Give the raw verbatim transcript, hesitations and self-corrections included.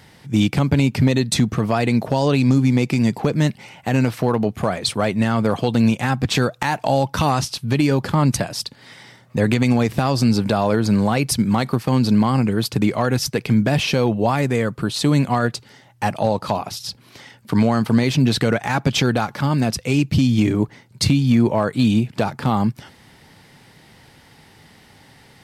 The company committed to providing quality movie-making equipment at an affordable price. Right now, they're holding the Aperture At All Costs video contest. They're giving away thousands of dollars in lights, microphones, and monitors to the artists that can best show why they are pursuing art at all costs. For more information, just go to aputure dot com. That's A P U T U R E dot com.